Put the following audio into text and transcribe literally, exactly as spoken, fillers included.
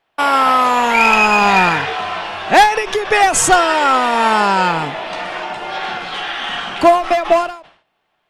Eric Bessa comemora.